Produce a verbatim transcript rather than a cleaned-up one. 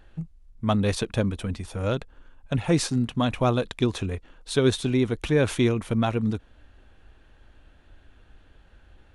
Monday, September twenty-third, and hastened my toilette guiltily, so as to leave a clear field for Madame the